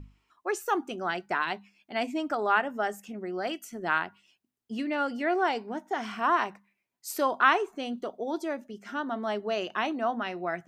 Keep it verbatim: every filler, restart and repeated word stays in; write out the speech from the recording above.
or something like that. And I think a lot of us can relate to that. You know, you're like, what the heck? So I think the older I've become, I'm like, wait, I know my worth.